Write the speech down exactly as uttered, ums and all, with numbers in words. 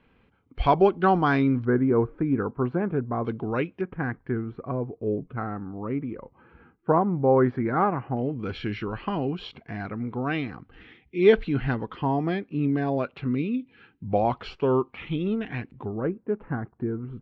public domain video theater presented by the great detectives of old-time radio. From Boise, Idaho, this is your host, Adam Graham. If you have a comment, email it to me, box thirteen at great detectives